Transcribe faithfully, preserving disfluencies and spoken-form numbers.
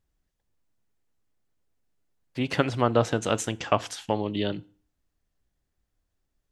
Wie könnte man das jetzt als eine Kraft formulieren?